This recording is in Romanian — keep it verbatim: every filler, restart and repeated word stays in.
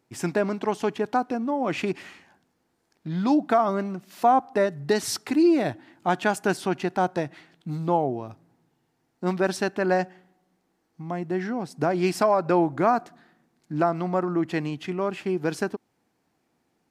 Suntem într-o societate nouă și Luca în Fapte descrie această societate nouă în versetele mai de jos. Da? Ei s-au adăugat la numărul ucenicilor și versetul